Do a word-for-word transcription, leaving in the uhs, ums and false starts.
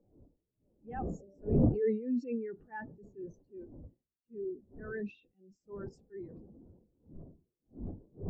Yes, so you're using your practices to to nourish and source for yourself.